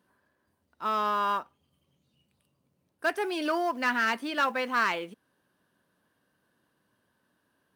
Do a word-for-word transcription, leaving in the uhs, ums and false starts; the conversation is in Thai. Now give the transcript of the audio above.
เอ่อ ก็จะมีรูปนะคะที่เราไปถ่าย